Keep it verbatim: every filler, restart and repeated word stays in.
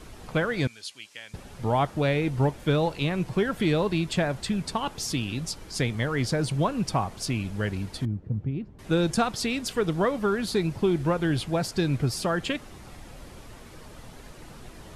Clarion this weekend. Brockway, Brookville, and Clearfield each have two top seeds. Saint Mary's has one top seed ready to compete. The top seeds for the Rovers include brothers Weston Pisarcik,